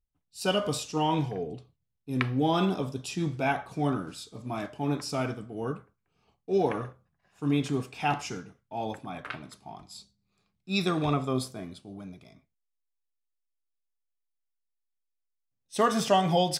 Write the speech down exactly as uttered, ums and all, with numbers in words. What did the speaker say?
set up a stronghold in one of the two back corners of my opponent's side of the board, or for me to have captured all of my opponent's pawns. Either one of those things will win the game. Swords and Strongholds